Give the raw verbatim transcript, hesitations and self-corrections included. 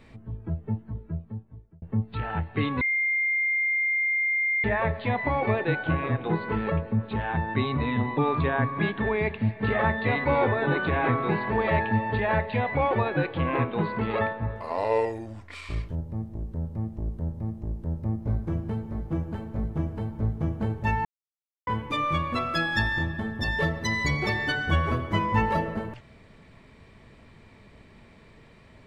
Jack be Jack, jump over the candlestick. Jack be nimble, Jack be quick. Jack, jump over the candles quick. Jack, jump over the candlestick. Ouch.